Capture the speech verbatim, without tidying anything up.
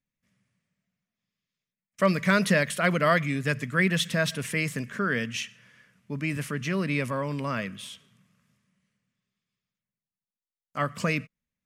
From the context, I would argue that the greatest test of faith and courage will be the fragility of our own lives. Our clay